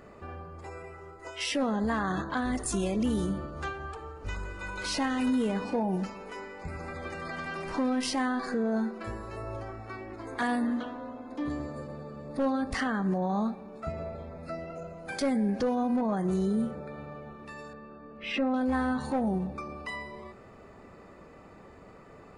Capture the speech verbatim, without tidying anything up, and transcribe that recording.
硕腊阿竭利，沙叶哄，坡沙呵，安，波塔摩，震多莫尼，说拉哄。